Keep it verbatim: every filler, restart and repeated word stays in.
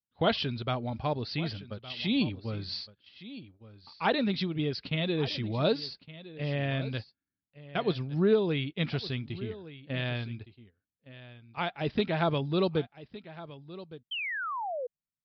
questions about Juan Pablo's season, but she was, but she was. I didn't think she would be as candid as she was, and that was really interesting to hear. And I, I think I have a little bit. I think I have a little bit.